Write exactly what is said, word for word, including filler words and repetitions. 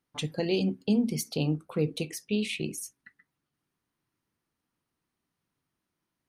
morphologically indistinct cryptic species.